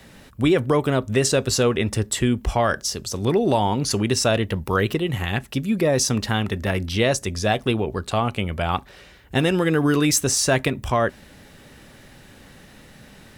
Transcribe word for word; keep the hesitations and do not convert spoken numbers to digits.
We have broken up this episode into two parts. It was a little long, so we decided to break it in half, give you guys some time to digest exactly what we're talking about, and then we're going to release the second part.